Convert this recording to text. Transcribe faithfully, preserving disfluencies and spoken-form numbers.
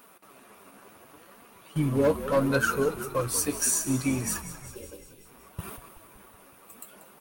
He worked on the show for six series.